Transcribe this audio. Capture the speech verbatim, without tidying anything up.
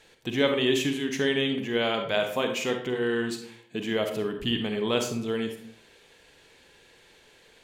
Did you have any issues with your training? Did you have bad flight instructors? Did you have to repeat many lessons or anything?